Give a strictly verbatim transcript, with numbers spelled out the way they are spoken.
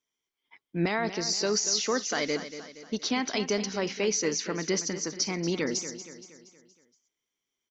Marek is so short-sighted, he can't identify faces from a distance of ten meters.